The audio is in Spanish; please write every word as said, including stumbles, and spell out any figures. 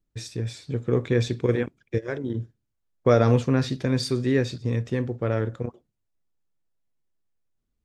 Bestias, yo creo que así podríamos quedar y cuadramos una cita en estos días si tiene tiempo para ver cómo.